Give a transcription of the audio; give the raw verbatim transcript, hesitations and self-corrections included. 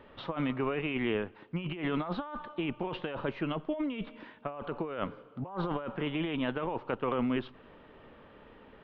с вами говорили неделю назад, и просто я хочу напомнить такое базовое определение даров, которое мы используем.